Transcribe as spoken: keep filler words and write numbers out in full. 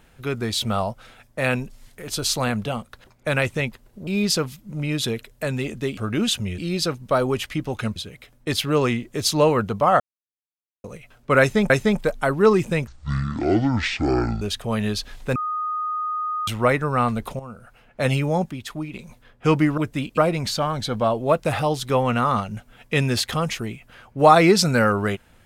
good they smell, and it's a slam dunk. And I think ease of music and the, they produce music, ease of by which people can music, it's really, it's lowered the bar. But I think, I think that, I really think the other side of this coin is the is right around the corner, and he won't be tweeting. He'll be with the writing songs about what the hell's going on in this country. Why isn't there a radio?